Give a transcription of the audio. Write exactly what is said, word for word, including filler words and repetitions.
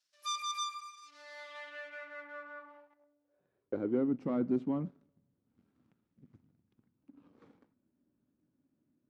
Have you ever tried this one?